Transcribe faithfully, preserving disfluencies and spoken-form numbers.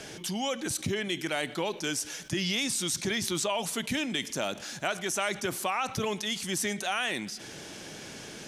Kultur des Königreichs Gottes, die Jesus Christus auch verkündigt hat. Er hat gesagt, der Vater und ich, wir sind eins.